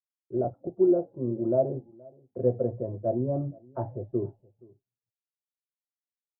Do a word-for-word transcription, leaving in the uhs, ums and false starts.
Las cúpulas singulares representarían a Jesús.